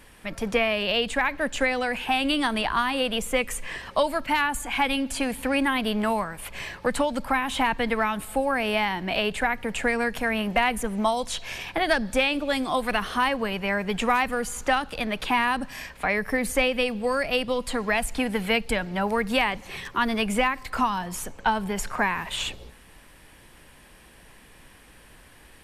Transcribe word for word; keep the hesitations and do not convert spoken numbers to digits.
Today, a tractor trailer hanging on the I eighty-six overpass heading to three ninety north. We're told the crash happened around four A M A tractor trailer carrying bags of mulch ended up dangling over the highway there. The driver stuck in the cab. Fire crews say they were able to rescue the victim. No word yet on an exact cause of this crash.